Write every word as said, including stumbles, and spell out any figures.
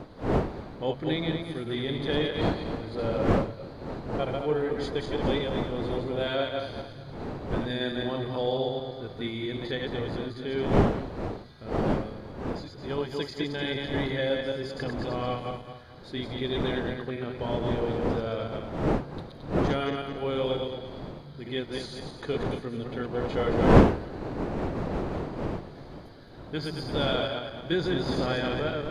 opening for the intake is uh, about a quarter inch thick plate that goes over that, and then one hole that the intake goes into. Uh, the old sixteen ninety-three head that this comes off, so you can get in there and clean up all the old uh, junk oil that gets cooked from the turbocharger. This is the uh, business side of it.